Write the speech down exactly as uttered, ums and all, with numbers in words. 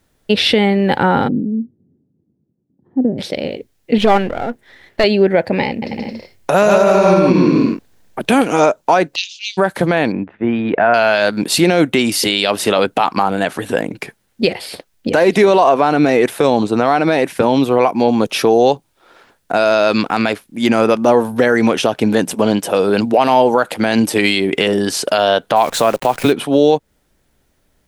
um how do I say it genre that you would recommend? Um, I don't know. I definitely recommend the um. So you know D C, obviously, like with Batman and everything. Yes. Yes. They do a lot of animated films, and their animated films are a lot more mature. Um, and they, you know, they're very much like Invincible in tone. And one I'll recommend to you is uh, Dark Side Apocalypse War.